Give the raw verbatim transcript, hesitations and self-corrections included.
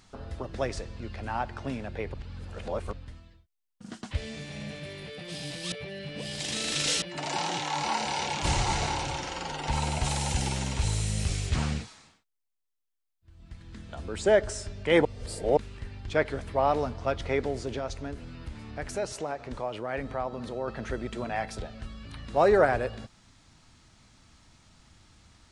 replace it. You cannot clean a paper boy for Number six, cables. Check your throttle and clutch cables adjustment. Excess slack can cause riding problems or contribute to an accident. While you're at it,